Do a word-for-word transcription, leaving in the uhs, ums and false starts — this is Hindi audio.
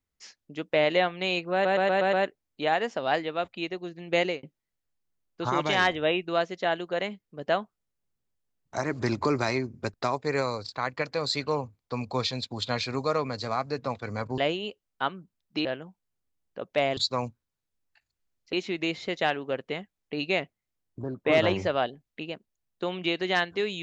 जो पहले हमने एक बार, बार, बार, बार याद है सवाल जवाब किए थे कुछ दिन पहले, तो हाँ सोचे भाई। आज वही दुआ से चालू करें, बताओ। अरे बिल्कुल भाई, बताओ फिर। स्टार्ट करते हैं उसी को। तुम क्वेश्चंस पूछना शुरू करो, मैं जवाब देता हूँ, फिर मैं लाई हम दे चलो, तो पहले पूछता हूँ। देश विदेश से चालू करते हैं, ठीक है। बिल्कुल पहला ही भाई। सवाल, ठीक है। तुम ये तो जानते हो